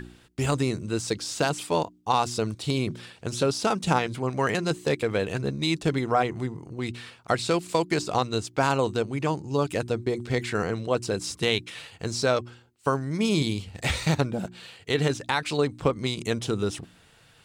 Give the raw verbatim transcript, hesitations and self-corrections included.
building the successful, awesome team. And so sometimes when we're in the thick of it and the need to be right, we we are so focused on this battle that we don't look at the big picture and what's at stake. And so for me, and uh, it has actually put me into this